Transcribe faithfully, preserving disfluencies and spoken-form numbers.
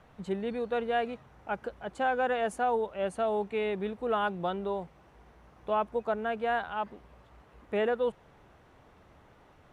झिल्ली भी उतर जाएगी। अच्छा अगर ऐसा हो ऐसा हो कि बिल्कुल आँख बंद हो तो आपको करना क्या है, आप पहले तो